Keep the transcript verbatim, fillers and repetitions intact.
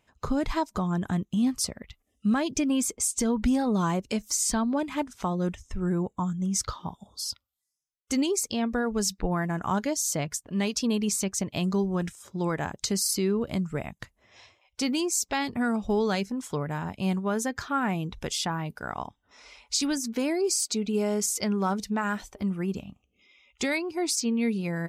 could have gone unanswered. Might Denise still be alive if someone had followed through on these calls? Denise Amber was born on August sixth, nineteen eighty-six in Englewood, Florida, to Sue and Rick. Denise spent her whole life in Florida and was a kind but shy girl. She was very studious and loved math and reading. During her senior year